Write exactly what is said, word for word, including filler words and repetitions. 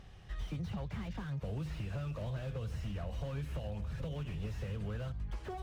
尋求開放，保持香港係一個自由開放多元嘅社會啦。中